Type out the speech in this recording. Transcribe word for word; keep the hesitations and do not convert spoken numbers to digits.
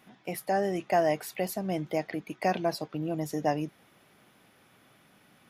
Está dedicada expresamente a criticar las opiniones de David.